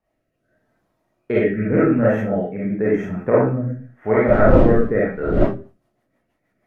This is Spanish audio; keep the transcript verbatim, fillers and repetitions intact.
El primer National Invitational Tournament fue ganado por Temple.